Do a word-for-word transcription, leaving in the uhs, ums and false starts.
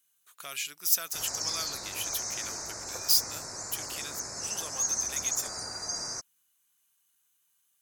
Bu karşılıklı sert açıklamalarla geçti Türkiye ile Avrupa Birliği arasında. Türkiye'nin uzun zamandır dile getirdiği